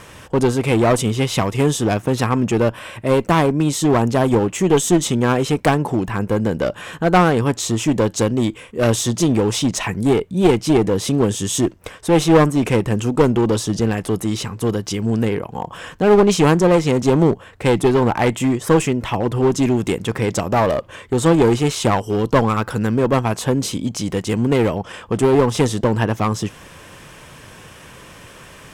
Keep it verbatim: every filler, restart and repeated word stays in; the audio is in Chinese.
或者是可以邀请一些小天使来分享他们觉得诶带密室玩家有趣的事情啊，一些甘苦谈等等的。那当然也会持续的整理呃实境游戏产业业界的新闻时事，所以希望自己可以腾出更多的时间来做自己想做的节目内容哦。那如果你喜欢这类型的节目，可以追踪的 I G 搜寻逃脱记录点就可以找到了。有时候有一些小活动啊，可能没有办法撑起一集的节目内容，我就会用限时动态的方式